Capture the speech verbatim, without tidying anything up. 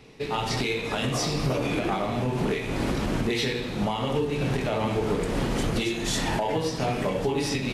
আজকে আইন শৃঙ্খলা থেকে আরম্ভ করে দেশের মানবাধিকার থেকে আরম্ভ করে যে অবস্থা বা পরিস্থিতি